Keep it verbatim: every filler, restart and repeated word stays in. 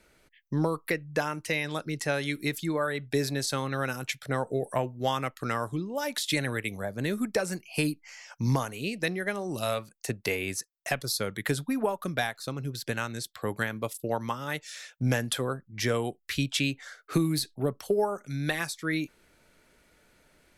Mercadante, and let me tell you, if you are a business owner, an entrepreneur, or a wannapreneur who likes generating revenue, who doesn't hate money, then you're going to love today's episode because we welcome back someone who's been on this program before, my mentor, Joe Pici, whose rapport mastery